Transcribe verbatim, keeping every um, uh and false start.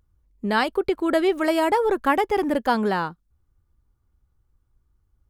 நாய்க்குட்டி கூடவே விளையாட ஒரு கடை திறந்திருக்காங்களா?